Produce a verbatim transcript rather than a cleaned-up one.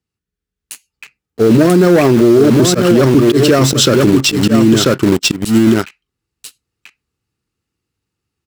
Omwana wange ow'okusatu yakutte ekyakusatu mu kibiina.